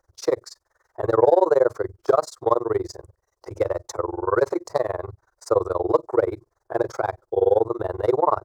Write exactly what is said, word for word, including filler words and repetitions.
chicks, and they're all there for just one reason, to get a terrific tan so they'll look great and attract all the men they want.